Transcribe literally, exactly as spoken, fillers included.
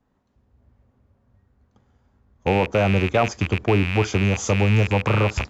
О, ты американский тупой, больше меня с собой нет вопросов.